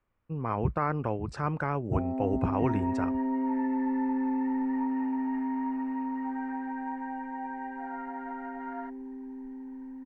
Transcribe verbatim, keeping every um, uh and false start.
牡丹路參加緩步跑練習。